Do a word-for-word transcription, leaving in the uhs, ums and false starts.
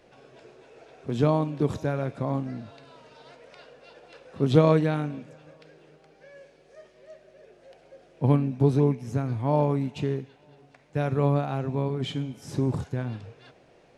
کجان دخترکان کجایند اون بزرگ زنهایی که در راه اربابشون سوختن؟